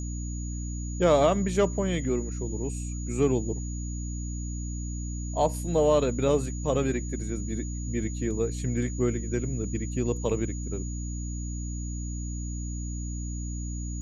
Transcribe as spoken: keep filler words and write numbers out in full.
Ya hem bir Japonya görmüş oluruz. Güzel olur. Aslında var ya birazcık para biriktireceğiz bir, bir iki yıla. Şimdilik böyle gidelim de bir iki yıla para biriktirelim.